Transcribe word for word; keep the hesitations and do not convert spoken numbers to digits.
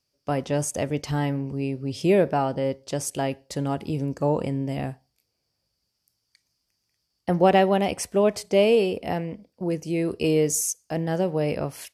by just every time we, we hear about it, just like to not even go in there. And what I want to explore today um, with you is another way of